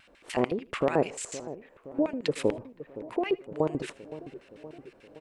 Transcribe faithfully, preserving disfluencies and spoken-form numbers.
Fanny Price. Wonderful. Quite wonderful.